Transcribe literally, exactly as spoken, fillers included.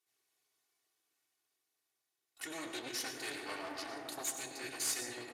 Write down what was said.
Claude Neuchâtel, voilà, je transmettais, seigneur.